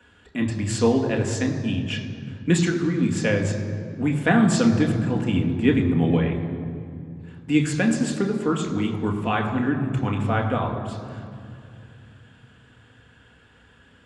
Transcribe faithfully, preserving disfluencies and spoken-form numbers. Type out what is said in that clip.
and to be sold at a cent each. Mister Greeley says, "We found some difficulty in giving them away." The expenses for the first week were five hundred twenty-five dollars.